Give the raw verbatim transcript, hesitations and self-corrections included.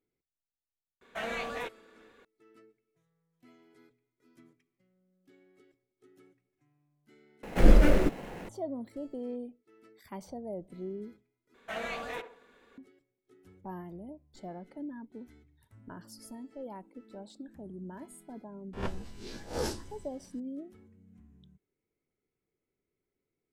שלום חיבי, חשה بدري؟ بله چرا که نبود، مخصوصا که یکی جاشنی خیلی مست دادم بود. چه جاشنی؟